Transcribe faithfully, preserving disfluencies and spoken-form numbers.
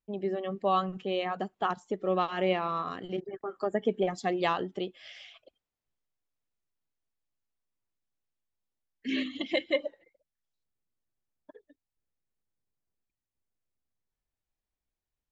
quindi bisogna un po' anche adattarsi e provare a leggere qualcosa che piace agli altri.